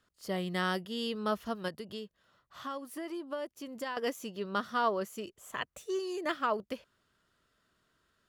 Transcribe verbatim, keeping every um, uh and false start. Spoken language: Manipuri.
ꯆꯥꯏꯅꯥꯒꯤ ꯃꯐꯝ ꯑꯗꯨꯒꯤ ꯍꯥꯎꯖꯔꯤꯕ ꯆꯤꯟꯖꯥꯛ ꯑꯁꯤꯒꯤ ꯃꯍꯥꯎ ꯑꯁꯤ ꯁꯥꯊꯤꯅ ꯍꯥꯎꯇꯦ꯫